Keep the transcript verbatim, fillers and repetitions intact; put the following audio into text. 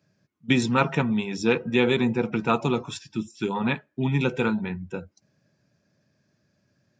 Bismarck ammise di aver interpretato la Costituzione unilateralmente.